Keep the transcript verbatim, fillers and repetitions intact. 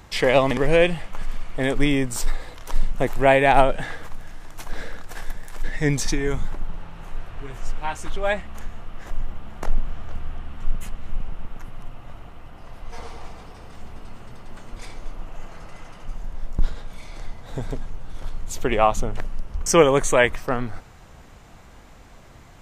trail neighborhood, and it leads like right out into this passageway. It's pretty awesome. That's what it looks like from